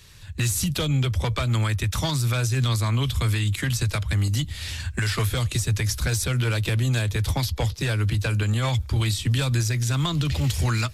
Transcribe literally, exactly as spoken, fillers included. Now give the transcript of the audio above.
Les six tonnes de propane ont été transvasées dans un autre véhicule cet après-midi. Le chauffeur qui s'est extrait seul de la cabine a été transporté à l'hôpital de Niort pour y subir des examens de contrôle.